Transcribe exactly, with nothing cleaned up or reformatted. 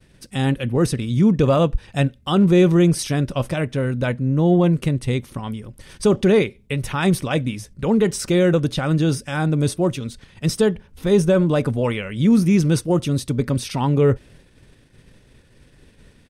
and adversity, you develop an unwavering strength of character that no one can take from you. So today, in times like these, don't get scared of the challenges and the misfortunes. Instead, face them like a warrior. Use these misfortunes to become stronger